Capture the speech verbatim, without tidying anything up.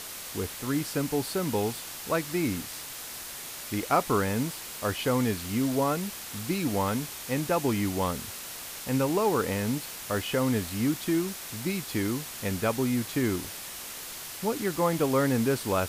with three simple symbols like these. The upper ends are shown as U one, V one, and W one, and the lower ends are shown as U two, V two, and W two. What you're going to learn in this lesson